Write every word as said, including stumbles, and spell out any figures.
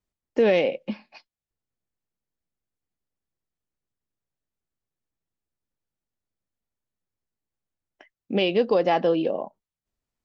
对，每个国家都有。